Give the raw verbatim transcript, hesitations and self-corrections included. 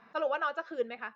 สรุปว่าน้องจะคืนไหมคะ